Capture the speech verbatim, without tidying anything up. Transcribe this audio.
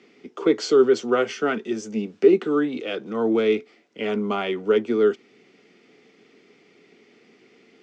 quick service restaurant is the Bakery at Norway, and my regular